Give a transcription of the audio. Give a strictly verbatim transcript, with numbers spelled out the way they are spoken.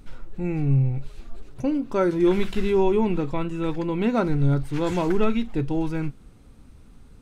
うん、今回の読み切りを読んだ感じではこのメガネのやつはまあ裏切って当然